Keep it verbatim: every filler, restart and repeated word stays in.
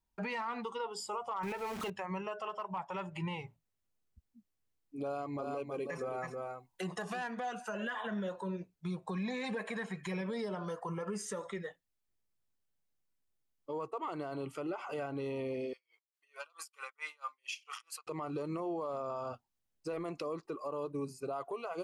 بيه عنده كده بالصلاة على النبي ممكن تعمل لها تلاتة اربعة آلاف جنيه. لا يا عم الله يبارك له يا عم. انت فاهم بقى الفلاح لما يكون بيكون ليه هيبه كده في الجلابيه لما يكون لابسها وكده. هو طبعا يعني الفلاح يعني بيبقى لابس جلابيه مش رخيصه طبعا، لان هو زي ما انت قلت الاراضي والزراعه كل حاجات